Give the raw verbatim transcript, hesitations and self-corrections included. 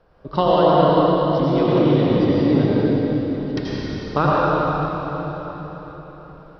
靠仅有一点点，八。